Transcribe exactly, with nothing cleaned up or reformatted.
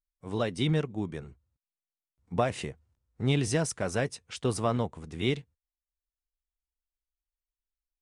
Владимир Губин. Баффи. Нельзя сказать, что звонок в дверь